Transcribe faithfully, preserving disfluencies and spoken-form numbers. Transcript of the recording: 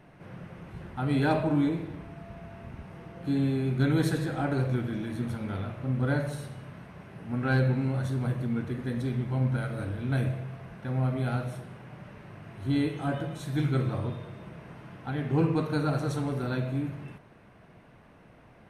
आम्ही यापूर्वी की गणवेशाची आड घातली होती लेझिम संघाला, पण बऱ्याच मंडळाकडून अशी माहिती मिळते की त्यांचे युनिफॉर्म तयार झालेले नाहीत. त्यामुळे आम्ही आज ही अट शिथिल करत आहोत. आणि ढोल पथकाचा असा समज झाला की